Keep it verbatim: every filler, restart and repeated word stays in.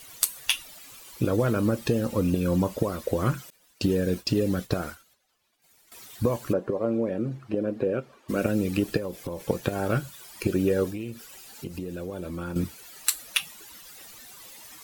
Lawala matin olingo makwar-kwar, tiere tye matar. Bok latwok angwen gin adek marangi gite opoko tara kiryeogi i dier lawala man.